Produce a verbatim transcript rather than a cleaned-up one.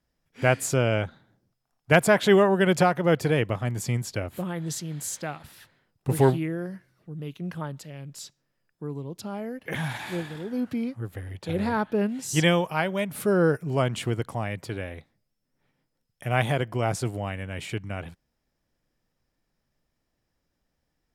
That's uh, that's actually what we're going to talk about today, behind the scenes stuff. Behind the scenes stuff. Before we're here, we're making content. We're a little tired. We're a little loopy. We're very tired. It happens. You know, I went for lunch with a client today, and I had a glass of wine, and I should not have.